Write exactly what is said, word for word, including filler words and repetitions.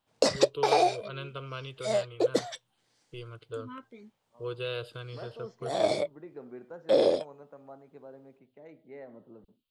वो तो अनंत अंबानी तो है नहीं ना कि मतलब हो जाए आसानी से सब कुछ। बड़ी गंभीरता से अनंत अंबानी के बारे में कि क्या ही किया है मतलब